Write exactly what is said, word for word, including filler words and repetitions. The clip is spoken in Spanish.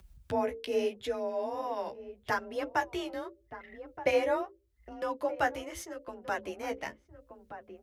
porque yo también patino, pero no con patines, sino con patineta.